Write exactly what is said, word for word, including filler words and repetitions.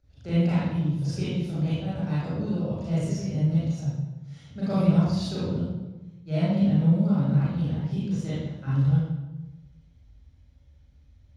dengang i forskellige formater, der rækker ud over klassiske anmeldelser. Men går vi nok til stålet? Ja, mener nogen, og nej, mener helt bestemt andre.